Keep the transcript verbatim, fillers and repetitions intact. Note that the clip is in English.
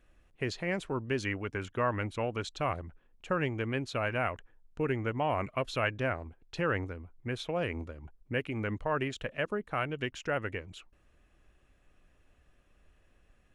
His hands were busy with his garments all this time, turning them inside out, putting them on upside down, tearing them, mislaying them, making them parties to every kind of extravagance.